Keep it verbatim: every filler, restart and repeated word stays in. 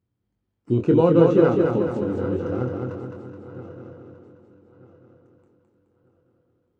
In che modo agirà la forza di gravità?